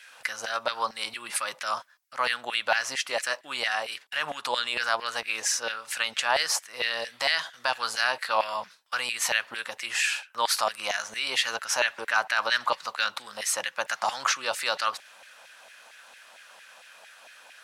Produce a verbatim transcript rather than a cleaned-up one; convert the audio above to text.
ezzel bevonni egy újfajta rajongói bázist, illetve újjá rebootolni igazából az egész franchise-t, de behozzák a, a régi szereplőket is nosztalgiázni, és ezek a szereplők általában nem kapnak olyan túl nagy szerepet, tehát a hangsúly a fiatalabb